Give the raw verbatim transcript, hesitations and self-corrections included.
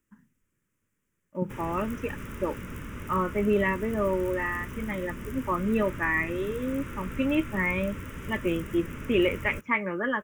Ồ, có lắm chị ạ. Kiểu, ờ, tại vì là bây giờ là trên này là cũng có nhiều cái phòng fitness này, là cái cái tỷ lệ cạnh tranh nó rất là